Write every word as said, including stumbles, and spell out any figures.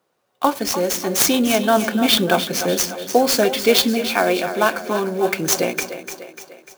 Officers and senior non-commissioned officers also traditionally carry a blackthorn walking stick.